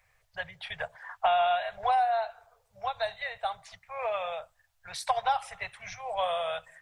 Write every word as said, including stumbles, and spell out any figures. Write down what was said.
d'habitude. Euh, moi, moi, ma vie, elle était un petit peu... Euh, le standard, c'était toujours... Euh,